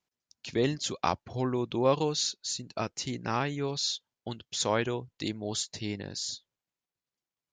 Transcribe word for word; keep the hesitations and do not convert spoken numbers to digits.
Quellen zu Apollodoros sind Athenaios und Pseudo-Demosthenes.